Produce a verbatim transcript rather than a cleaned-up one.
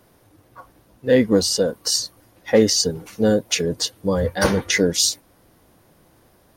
Negressets hastened, nurtured my amateurs.